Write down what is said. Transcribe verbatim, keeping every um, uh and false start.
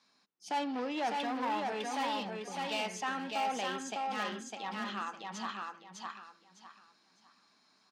細妹約咗我去西營盤嘅三多利食晏飲下午茶。